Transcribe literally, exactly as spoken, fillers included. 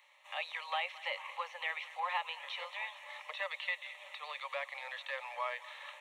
Uh, your life that wasn't there before having children? Once you have a kid, you totally go back and you understand why